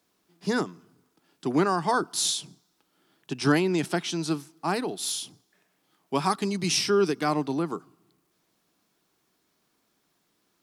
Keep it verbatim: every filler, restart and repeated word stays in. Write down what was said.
him, to win our hearts, to drain the affections of idols. Well, how can you be sure that God will deliver?